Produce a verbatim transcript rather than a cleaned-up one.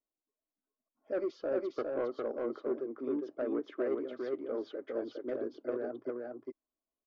Heavyside's proposal included means by which radio signals are transmitted around the